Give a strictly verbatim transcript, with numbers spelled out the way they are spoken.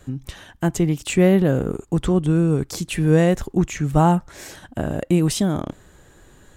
intellectuel euh, autour de qui tu veux être, où tu vas, euh, et aussi un,